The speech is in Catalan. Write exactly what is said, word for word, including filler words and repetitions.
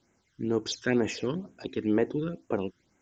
No obstant això, aquest mètode per al